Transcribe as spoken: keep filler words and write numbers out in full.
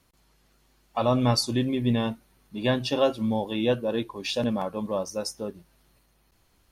الان مسئولین میبینن میگن چقدر موقعیت برای کشتن مردم رو از دست دادیم